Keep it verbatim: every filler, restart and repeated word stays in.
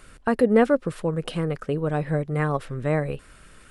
I could never perform mechanically what I heard now from Very.